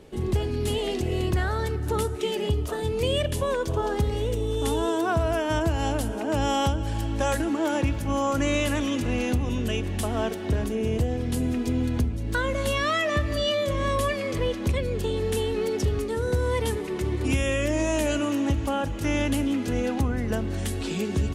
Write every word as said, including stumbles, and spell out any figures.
தடுமாறி போனேன் அன்றே உன்னை பார்த்த நேரம் அடையாளம் இல்ல ஒன்றை கண்டேன் நெஞ்சின் தூரம் ஏன் உன்னை பார்த்தேன் என்றே உள்ளம் கேள்வி